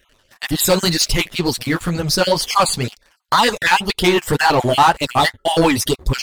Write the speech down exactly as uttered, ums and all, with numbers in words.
and suddenly just take people's gear from themselves. Trust me, I've advocated for that a lot, and I always get pushback.